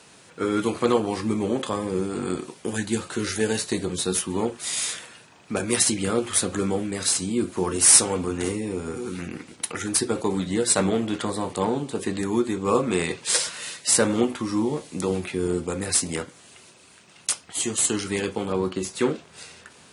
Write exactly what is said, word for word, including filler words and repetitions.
Euh, donc maintenant, bon, je me montre, hein, euh, on va dire que je vais rester comme ça souvent. Bah merci bien, tout simplement, merci pour les cent abonnés. Euh, je ne sais pas quoi vous dire, ça monte de temps en temps, ça fait des hauts, des bas, mais ça monte toujours, donc euh, bah merci bien. Sur ce, je vais répondre à vos questions.